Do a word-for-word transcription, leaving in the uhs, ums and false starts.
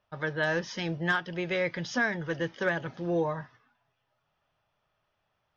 However, though, seemed not to be very concerned with the threat of war.